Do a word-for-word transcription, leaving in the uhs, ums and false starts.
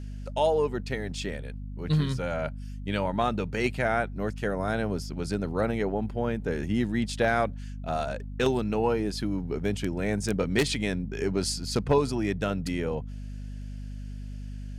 all over Terrence Shannon, which mm-hmm. is, uh, you know, Armando Bacot, North Carolina was was in the running at one point. That he reached out. Uh, Illinois is who eventually lands him, but Michigan, it was supposedly a done deal.